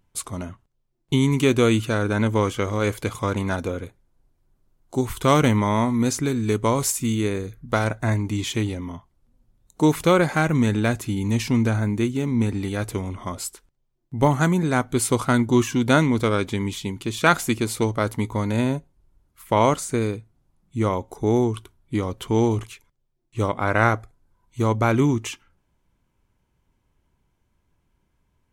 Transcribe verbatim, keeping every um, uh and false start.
کنم. این گدایی کردن واژه ها افتخاری نداره. گفتار ما مثل لباسیه بر اندیشه ما. گفتار هر ملتی نشون دهنده ملیت اونهاست. با همین لب به سخن گشودن متوجه میشیم که شخصی که صحبت میکنه فارس یا کرد یا ترک یا عرب یا بلوچ.